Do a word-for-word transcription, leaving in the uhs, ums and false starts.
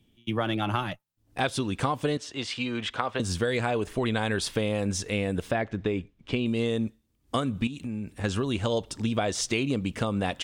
running on high. Absolutely. Confidence is huge. Confidence is very high with 49ers fans, and the fact that they came in unbeaten has really helped Levi's Stadium become that